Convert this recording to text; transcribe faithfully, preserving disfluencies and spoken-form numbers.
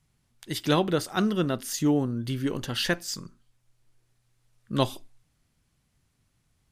Ich glaube, dass andere Nationen, die wir unterschätzen, noch